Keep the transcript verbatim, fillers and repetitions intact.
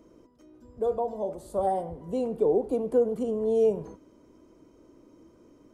Đôi bông hột xoàn, viên chủ kim cương thiên nhiên.